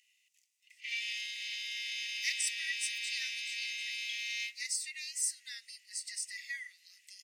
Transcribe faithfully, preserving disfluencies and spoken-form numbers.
Experts of geology agree. Yesterday's tsunami was just a herald of the